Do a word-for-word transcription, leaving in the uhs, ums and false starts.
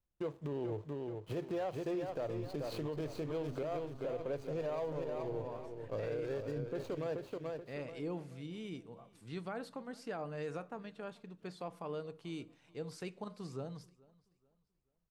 do, do G T A seis, cara. Não sei se chegou a ver, você vê os gráficos, cara. Parece real, real. É, é impressionante, impressionante. É, eu vi, vi vários comercial, né? Exatamente, eu acho que do pessoal falando que eu não sei quantos anos